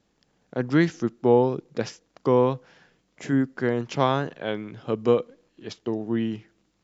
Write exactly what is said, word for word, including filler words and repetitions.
Andre Filipe Desker Chew Kheng Chuan and Herbert Eleuterio